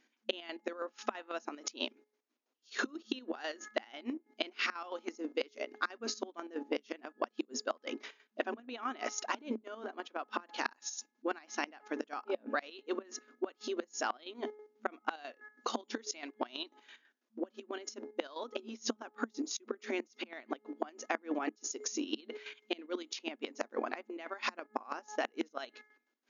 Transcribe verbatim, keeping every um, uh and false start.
and there were five of us on the team. Who he was then and how his vision, I was sold on the vision of what he was building. If I'm going to be honest, I didn't know that much about podcasts when I signed up for the job, yeah. right? It was what he was selling from a culture standpoint, what he wanted to build, and he's still that person, super transparent, like wants everyone to succeed and really champions everyone. I've never had a boss that is like